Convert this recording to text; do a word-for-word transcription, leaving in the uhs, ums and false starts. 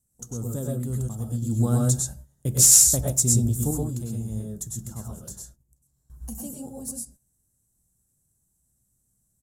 were very good, but maybe you weren't expecting before you came here to be covered? I think what was